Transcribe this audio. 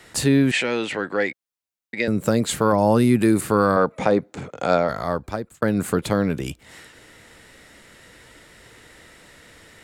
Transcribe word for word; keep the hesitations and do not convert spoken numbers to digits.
Two shows were great. Again, thanks for all you do for our pipe, uh, our pipe friend fraternity.